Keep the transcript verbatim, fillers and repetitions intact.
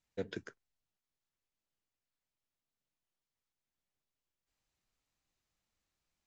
yaptık.